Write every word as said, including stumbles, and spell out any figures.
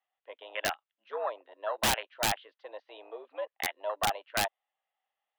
picking it up. Join the Nobody Trashes Tennessee movement at Nobody Trash.